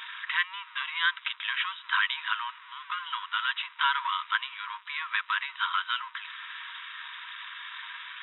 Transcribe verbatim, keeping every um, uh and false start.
सगळ्यांनी दर्यांत कितल्योशोच धाडी घालून मोगल नौदलाची तारवां आनी युरोपीय वेपारी जहाजां लुटली.